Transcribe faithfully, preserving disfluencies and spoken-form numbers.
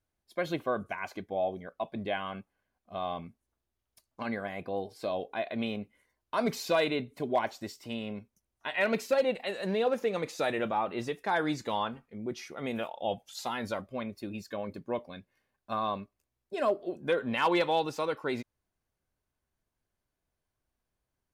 especially for a basketball when you're up and down um, on your ankle. So, I, I mean, I'm excited to watch this team. And I'm excited. And the other thing I'm excited about is if Kyrie's gone, in which, I mean, all signs are pointing to he's going to Brooklyn. Um, you know, there now we have all this other crazy